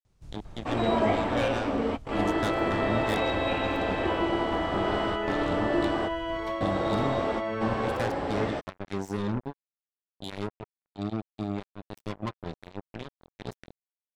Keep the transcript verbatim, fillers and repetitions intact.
E aí